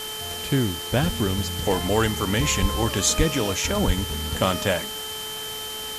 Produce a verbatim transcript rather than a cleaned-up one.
two. Bathrooms. For more information or to schedule a showing, contact